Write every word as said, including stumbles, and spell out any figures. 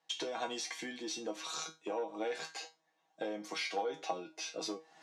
habe ich das Gefühl, die sind einfach ja, recht ähm, verstreut halt. Also